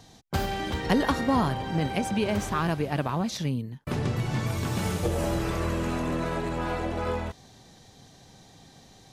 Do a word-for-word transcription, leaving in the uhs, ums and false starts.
الأخبار من إس بي إس عربي أربعة وعشرين.